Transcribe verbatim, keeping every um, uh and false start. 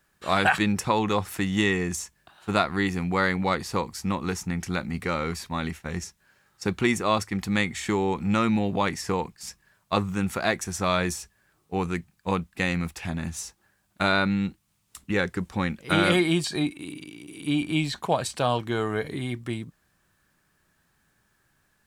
I've been told off for years for that reason, wearing white socks, not listening to Let Me Go, smiley face. So please ask him to make sure no more white socks other than for exercise or the odd game of tennis. Um, yeah, good point. Uh, he, he's he, he's quite a style guru. He'd be